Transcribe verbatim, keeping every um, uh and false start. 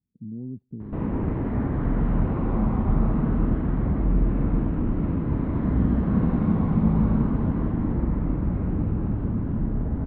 more restored.